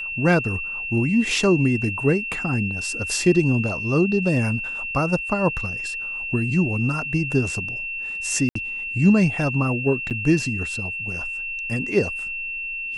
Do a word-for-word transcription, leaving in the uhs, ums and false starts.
Rather, will you show me the great kindness of sitting on that low divan by the fireplace where you will not be visible? See, you may have my work to busy yourself with, and if,